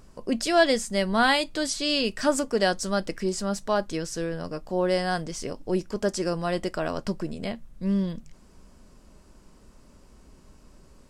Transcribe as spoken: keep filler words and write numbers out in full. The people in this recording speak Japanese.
うちはですね、毎年家族で集まってクリスマスパーティーをするのが恒例なんですよ。甥っ子たちが生まれてからは特にね。うん。